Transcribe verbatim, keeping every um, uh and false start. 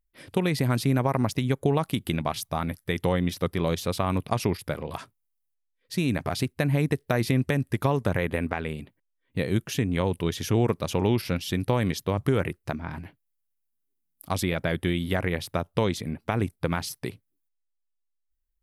Tulisihan siinä varmasti joku lakikin vastaan, ettei toimistotiloissa saanut asustella. Siinäpä sitten heitettäisiin Pentti kaltereiden väliin, ja yksin joutuisi suurta Solutionsin toimistoa pyörittämään. Asia täytyi järjestää toisin välittömästi.